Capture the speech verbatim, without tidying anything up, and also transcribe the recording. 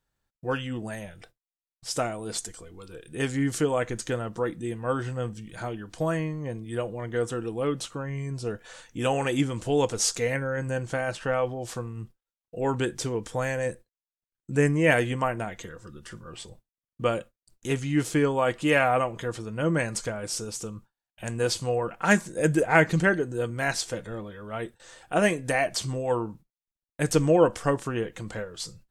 where you land stylistically with it. If you feel like it's going to break the immersion of how you're playing and you don't want to go through the load screens, or you don't want to even pull up a scanner and then fast travel from orbit to a planet, then yeah, you might not care for the traversal. But if you feel like, yeah, I don't care for the No Man's Sky system, and this more, I I compared it to the Mass Effect earlier, right? I think that's more, it's a more appropriate comparison.